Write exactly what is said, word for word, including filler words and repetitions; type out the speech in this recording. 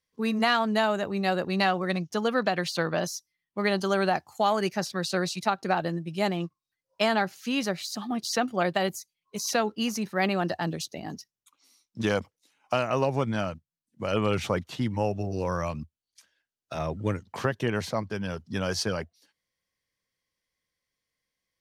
we now know that we know that we know we're going to deliver better service. We're going to deliver that quality customer service you talked about in the beginning. And our fees are so much simpler that it's it's so easy for anyone to understand. Yeah. I, I love when, uh, whether it's like T-Mobile or um, uh, when Cricket or something, uh, you know, I say like,